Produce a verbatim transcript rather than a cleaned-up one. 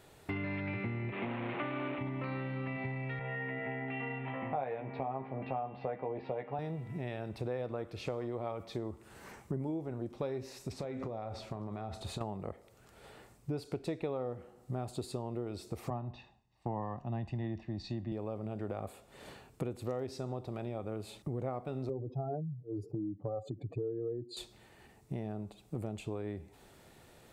Hi, I'm Tom from Tom Cycle Recycling, and today I'd like to show you how to remove and replace the sight glass from a master cylinder. This particular master cylinder is the front for a nineteen eighty-three C B eleven hundred F, but it's very similar to many others. What happens over time is the plastic deteriorates and eventually